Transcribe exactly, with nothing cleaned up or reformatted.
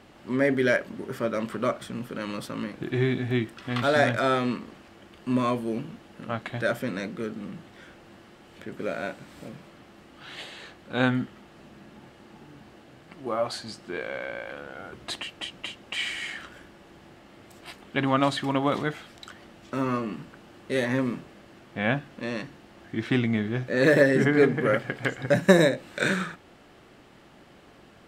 maybe like if I done production for them or something. Who? Who? I like um, Marvel. Okay. I think they're good and people like that. So. Um. What else is there? Anyone else you want to work with? Um. Yeah, him. Yeah. Yeah. You're feeling him, yeah? Yeah, he's good, bro.